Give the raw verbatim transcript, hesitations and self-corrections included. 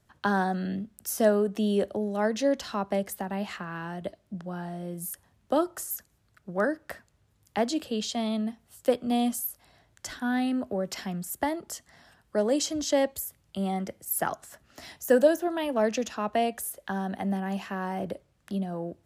Um, so the larger topics that I had was books, work, education, fitness, time or time spent, relationships, and self. So those were my larger topics. Um, and then I had, you know,